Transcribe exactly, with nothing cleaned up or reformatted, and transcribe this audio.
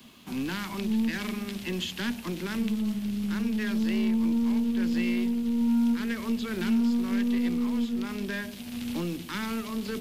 Nah und fern, in Stadt und Land, an der See und auf der See, alle unsere Landsleute im Auslande und all unsere